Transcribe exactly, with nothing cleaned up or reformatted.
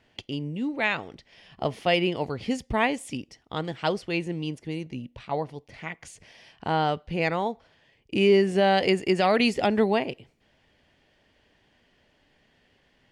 a new round of fighting over his prize seat on the House Ways and Means Committee. The powerful tax uh, panel is uh, is is already underway.